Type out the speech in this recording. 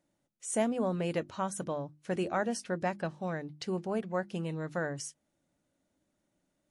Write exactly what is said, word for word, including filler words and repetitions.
Samuel made it possible for the artist Rebecca Horn to avoid working in reverse.